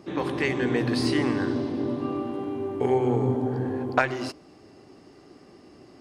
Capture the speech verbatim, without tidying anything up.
Portez une médecine. Oh, allez-y.